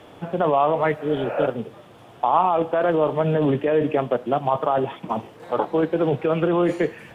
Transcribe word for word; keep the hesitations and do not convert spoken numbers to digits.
ഭാഗമായിട്ട് വിളിച്ചിട്ടുണ്ട്. ആ ആൾക്കാരെ ഗവൺമെന്റിനെ വിളിക്കാതിരിക്കാൻ പറ്റില്ല. മാത്രമല്ല അവിടെ പോയിട്ട് മുഖ്യമന്ത്രി പോയിട്ട്